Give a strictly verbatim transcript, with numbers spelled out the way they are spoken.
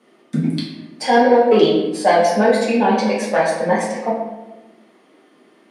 Terminal B serves most United Express domestic operations.